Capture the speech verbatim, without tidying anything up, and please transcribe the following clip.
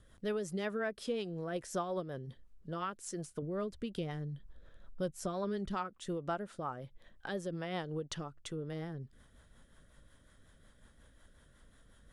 There was never a king like Solomon, not since the world began. But Solomon talked to a butterfly as a man would talk to a man.